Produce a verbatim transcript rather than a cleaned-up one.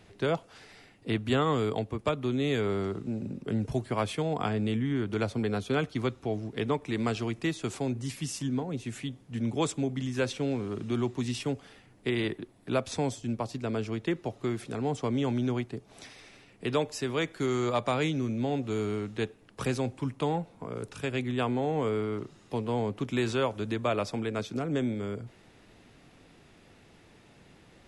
eh bien, euh, on ne peut pas donner euh, une procuration à un élu de l'Assemblée nationale qui vote pour vous. Et donc, les majorités se font difficilement. Il suffit d'une grosse mobilisation euh, de l'opposition et l'absence d'une partie de la majorité pour que, finalement, on soit mis en minorité. Et donc, c'est vrai qu'à Paris, ils nous demandent euh, d'être présents tout le temps, euh, très régulièrement, euh, pendant toutes les heures de débat à l'Assemblée nationale, même... Euh,